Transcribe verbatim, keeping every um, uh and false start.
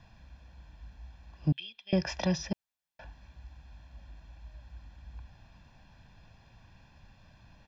Битва экстрасенсов.